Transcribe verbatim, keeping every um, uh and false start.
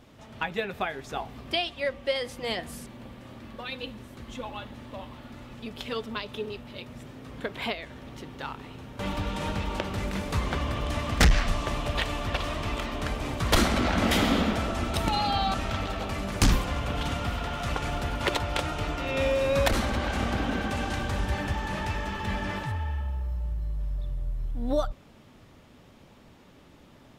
Identify yourself. State your business. My name's John Bond. You killed my guinea pigs. Prepare to die. What?